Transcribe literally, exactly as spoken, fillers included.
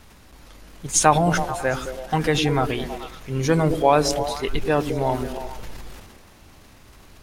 Il s'arrange pour faire engager Marie, une jeune hongroise dont il est éperdument amoureux.